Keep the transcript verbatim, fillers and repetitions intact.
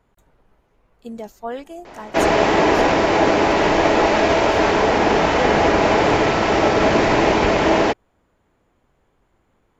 In der Folge galt sein Name